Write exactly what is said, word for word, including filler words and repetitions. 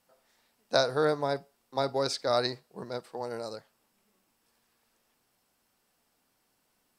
that her and my, my boy Scotty were meant for one another.